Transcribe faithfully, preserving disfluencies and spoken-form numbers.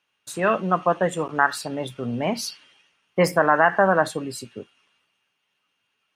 La informació no pot ajornar-se més d'un mes des de la data de la sol·licitud.